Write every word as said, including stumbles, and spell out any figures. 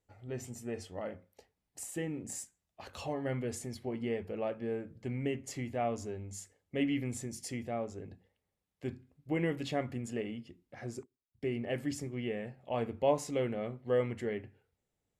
listen to this, right? Since, I can't remember since what year, but like the, the mid two thousands, maybe even since two thousand, the winner of the Champions League has been every single year either Barcelona, Real Madrid,